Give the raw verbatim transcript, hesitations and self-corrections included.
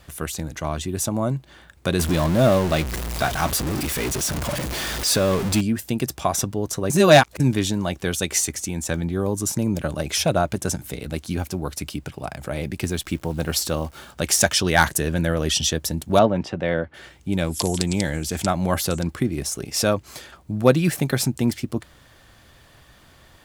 the first thing that draws you to someone. But as we all know, like, that absolutely fades at some point. So do you think it's possible to, like, the way I envision, like, there's like sixty and seventy year olds listening that are like, shut up, it doesn't fade. Like, you have to work to keep it alive, right? Because there's people that are still like sexually active in their relationships and well into their, you know, golden years, if not more so than previously. So what do you think are some things people